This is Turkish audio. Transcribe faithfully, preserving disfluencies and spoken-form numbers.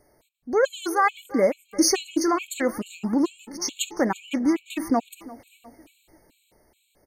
Burada özellikle işletmeciler tarafından bulunmak için çok önemli bir püf noktası.